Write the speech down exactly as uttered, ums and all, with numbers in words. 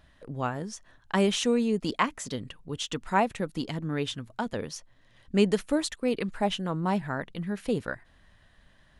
was, I assure you, the accident which deprived her of the admiration of others, made the first great impression on my heart in her favour.